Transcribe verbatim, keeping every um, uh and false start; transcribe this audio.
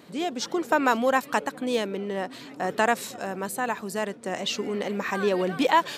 باش يكون فما مرافقة تقنية من طرف مصالح وزارة الشؤون المحلية والبيئة.